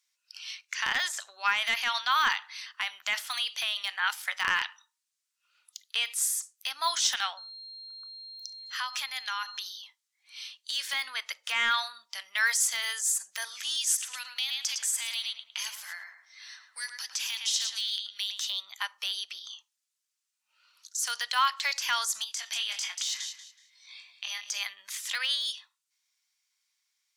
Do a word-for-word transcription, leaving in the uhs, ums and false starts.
'Cause why the hell not? I'm definitely paying enough for that. It's emotional. How can it not be? Even with the gown, the nurses, the least romantic setting ever, we're potentially making a baby. So the doctor tells me to pay attention. And in three,